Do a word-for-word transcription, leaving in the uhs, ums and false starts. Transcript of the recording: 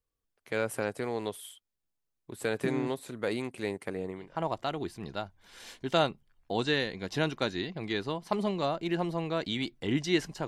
كده سنتين ونص، والسنتين 그 ونص الباقيين كلينيكال يعني من 한화가 따르고 있습니다. 일단 어제, 그러니까 지난주까지 경기에서 삼성과 일 위 삼성과 이 위 엘지의 승차가